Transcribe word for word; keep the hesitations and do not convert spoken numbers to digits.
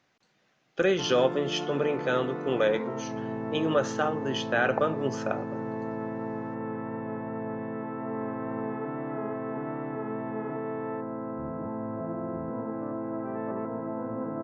Três jovens estão brincando com legos em uma sala de estar bagunçada.